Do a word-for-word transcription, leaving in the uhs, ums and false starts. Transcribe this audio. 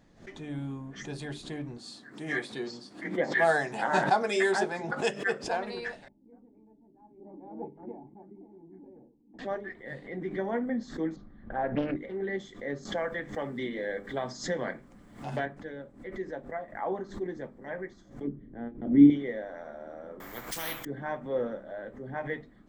Do does your students do your students yes. learn how many years of English? How many? In the government schools, uh, the English is started from the uh, class seven, uh-huh. but uh, it is a pri- our school is a private school. Uh, we uh, try to have uh, uh, to have it